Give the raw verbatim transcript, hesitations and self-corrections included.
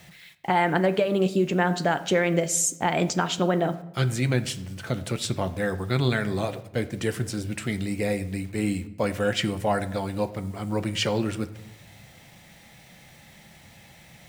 Um, and they're gaining a huge amount of that during this uh, international window. And as you mentioned and kind of touched upon there, we're going to learn a lot about the differences between League A and League B by virtue of Ireland going up and, and rubbing shoulders with